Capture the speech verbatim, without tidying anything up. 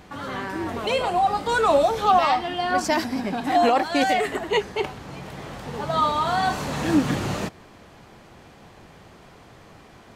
นี่หนูรถตู้หนูเถอะไม่ใช่รถพี่ฮัลโหล